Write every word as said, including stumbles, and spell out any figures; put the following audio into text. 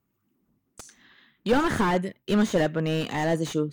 יום אחד, אמא של הבוני היה לה איזשהו